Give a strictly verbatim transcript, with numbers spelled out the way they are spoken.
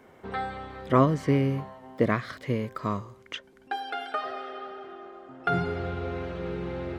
راز درخت کاج.